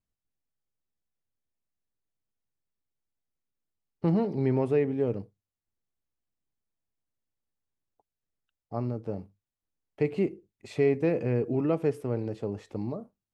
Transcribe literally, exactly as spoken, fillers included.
Hı hı, Mimoza'yı biliyorum. Anladım. Peki şeyde e, Urla Festivali'nde çalıştın mı?